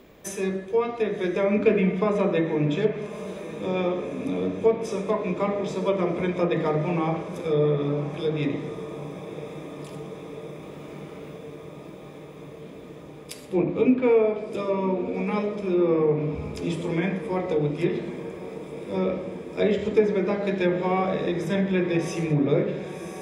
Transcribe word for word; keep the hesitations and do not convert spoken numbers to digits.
Se poate vedea încă din faza de concept, pot să fac un calcul să văd amprenta de carbon a clădirii. Bun, încă un alt instrument foarte util. Aici puteți vedea câteva exemple de simulări